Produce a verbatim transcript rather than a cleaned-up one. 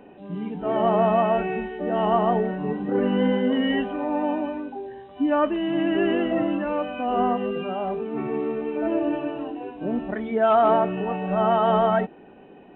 a vinha safra, um friaco sai